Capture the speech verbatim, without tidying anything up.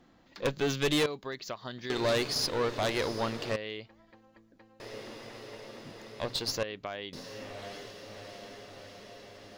If this video breaks one hundred likes, or if I get one K, I'll just say by